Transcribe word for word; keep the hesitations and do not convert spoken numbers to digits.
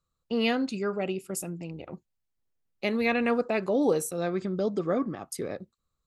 and you're ready for something new. And we got to know what that goal is so that we can build the roadmap to it.